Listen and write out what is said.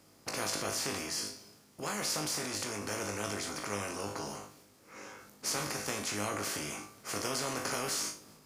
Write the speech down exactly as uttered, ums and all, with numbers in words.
Podcast about cities. Why are some cities doing better than others with growing local? Some could thank geography. For those on the coast,